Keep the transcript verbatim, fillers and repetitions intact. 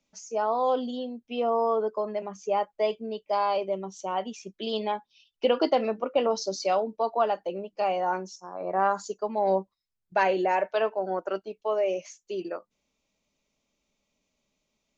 demasiado limpio, de- con demasiada técnica y demasiada disciplina. Creo que también porque lo asociaba un poco a la técnica de danza, era así como bailar, pero con otro tipo de estilo.